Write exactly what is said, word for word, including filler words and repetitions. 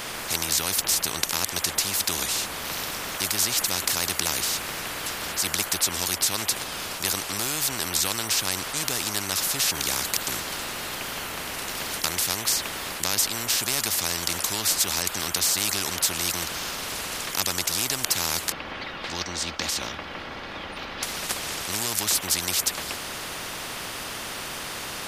Henny seufzte und atmete tief durch. Ihr Gesicht war kreidebleich. Sie blickte zum Horizont, während Möwen im Sonnenschein über ihnen nach Fischen jagten. Anfangs war es ihnen schwer gefallen, den Kurs zu halten und das Segel umzulegen, aber mit jedem Tag wurden sie besser. Nur wussten sie nicht,